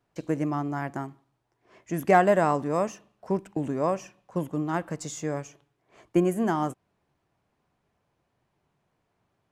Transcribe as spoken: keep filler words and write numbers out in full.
ışıklı limanlardan. Rüzgarlar ağlıyor, kurt uluyor, kuzgunlar kaçışıyor. Denizin ağzı